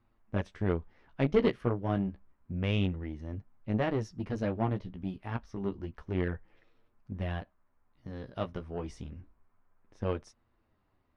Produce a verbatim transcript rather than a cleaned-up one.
That's true. I did it for one main reason, and that is because I wanted it to be absolutely clear that uh, of the voicing. So it's